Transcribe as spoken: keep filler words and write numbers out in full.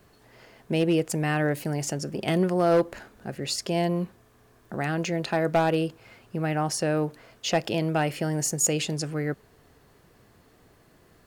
Maybe it's a matter of feeling a sense of the envelope of your skin around your entire body. You might also check in by feeling the sensations of where your